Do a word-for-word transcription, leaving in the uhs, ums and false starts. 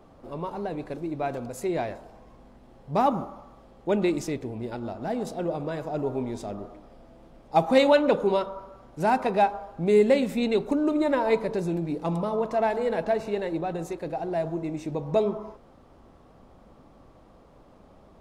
amma Allah bai karbi ibadan ba sai yaya? Babu wanda ya isa ya tuhumi Allah. La yus'alu amma yaf'alu hum yus'alu. Akwai wanda kuma zaka ga mai laifi ne kullum yana aikata zunubi, amma wata rana yana tashi yana ibadan sai kaga Allah ya bude mishi babban